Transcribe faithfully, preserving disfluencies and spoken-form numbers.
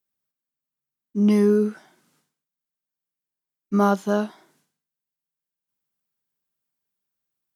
new mother,